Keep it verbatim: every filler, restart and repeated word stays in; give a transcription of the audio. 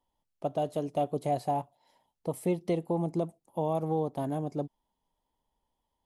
पता चलता है कुछ ऐसा, तो फिर तेरे को मतलब और वो होता है ना मतलब।